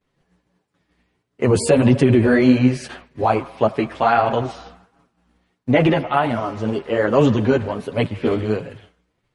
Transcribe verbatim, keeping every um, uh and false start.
It was seventy-two degrees, white fluffy clouds, negative ions in the air. Those are the good ones that make you feel good.